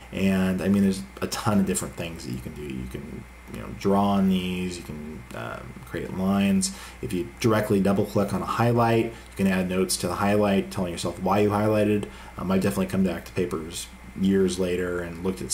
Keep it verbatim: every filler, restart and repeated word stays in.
And I mean, there's a ton of different things that you can do. You can, you know, draw on these, you can um, create lines. If you directly double click on a highlight, you can add notes to the highlight, telling yourself why you highlighted. Um, I've definitely come back to papers years later and looked at